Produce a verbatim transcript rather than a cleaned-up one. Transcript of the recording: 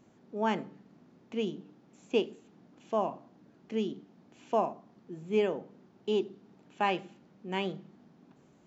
one, three, six, four, three, four, zero, eight, five, nine.